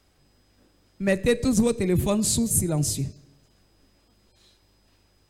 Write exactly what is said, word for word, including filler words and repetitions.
Mettez tous vos téléphones sous silencieux.